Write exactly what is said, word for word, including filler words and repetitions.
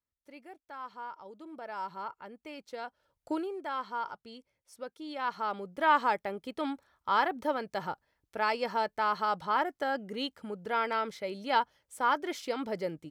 त्रिगर्ताः, औदुम्बराः, अन्ते च कुनिन्दाः अपि स्वकीयाः मुद्राः टङ्कितुम् आरब्धवन्तः, प्रायः ताः भारत ग्रीक् मुद्राणां शैल्या सादृश्यं भजन्ति।